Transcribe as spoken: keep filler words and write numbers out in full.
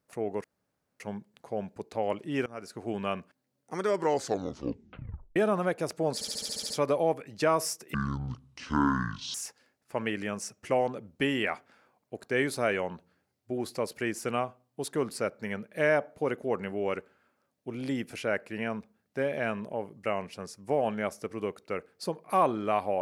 frågor som kom på tal i den här diskussionen. Ja, men det var bra sammanfatt. Det är denna vecka sponsrade av Just In Case, familjens plan B. Och det är ju så här, John, bostadspriserna och skuldsättningen är på rekordnivåer och livförsäkringen, det är en av branschens vanligaste produkter som alla har